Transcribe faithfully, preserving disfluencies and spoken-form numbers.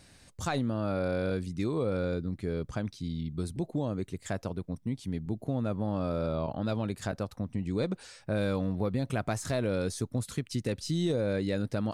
Prime hein, euh, vidéo, euh, donc euh, Prime qui bosse beaucoup hein, avec les créateurs de contenu, qui met beaucoup en avant, euh, en avant les créateurs de contenu du web. Euh, on voit bien que la passerelle euh, se construit petit à petit. Euh, il y a notamment